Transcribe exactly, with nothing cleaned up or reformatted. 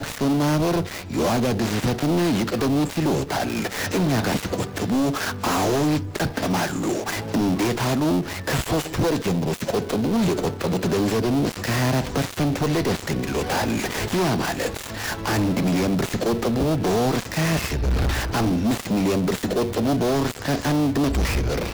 አክሲዮን ማህበር የዋጋ ግዝፈትና ይቀደሙት ይሎታል። እኛ ጋር ሲቆጥቡ አዎ ይጠቀማሉ። እንዴት አሉ? ከሶስት ወር ጀምሮ ሲቆጥቡ የቆጠቡት ገንዘብም እስከ ሃያ አራት ፐርሰንት ወለድ ያስገኝሎታል። ያ ማለት አንድ ሚሊዮን ብር ሲቆጥቡ በወር እስከ ሃያ ሺህ ብር፣ አምስት ሚሊዮን ብር ሲቆጥቡ በወር እስከ አንድ መቶ ሺህ ብር